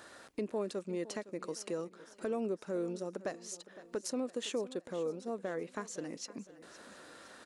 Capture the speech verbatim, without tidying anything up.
In point of mere technical skill, her longer poems are the best, but some of the shorter poems are very fascinating.